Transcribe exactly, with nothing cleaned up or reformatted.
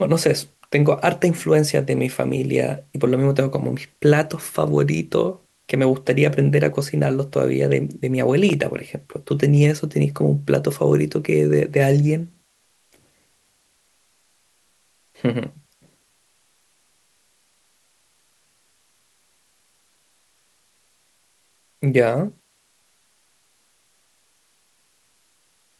o no sé, s- tengo harta influencia de mi familia y por lo mismo tengo como mis platos favoritos que me gustaría aprender a cocinarlos todavía de, de mi abuelita, por ejemplo. ¿Tú tenías eso? ¿Tenías como un plato favorito que de, de alguien? Ya,